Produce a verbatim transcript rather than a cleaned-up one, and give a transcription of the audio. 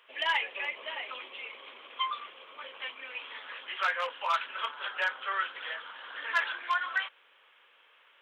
Dai, dai, dai. He's like, oh, fuck, no, the damn tourist again.